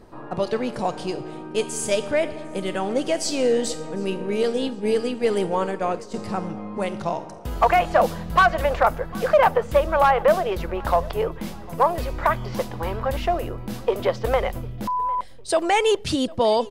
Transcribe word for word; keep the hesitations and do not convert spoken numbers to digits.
about the recall cue. It's sacred, and it only gets used when we really, really, really want our dogs to come when called. Okay, so positive interrupter. You could have the same reliability as your recall cue as long as you practice it the way I'm going to show you in just a minute. So many people